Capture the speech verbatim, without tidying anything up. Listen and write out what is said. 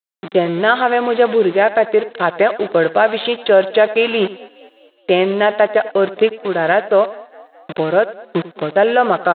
जेन्ना हांवें म्हज्या भुरग्या खातीर खातें उगडपा विशीं चर्चा केली तेन्ना ताच्या अर्थीक फुडाराचो बरोच हुस्को जाल्लो म्हाका.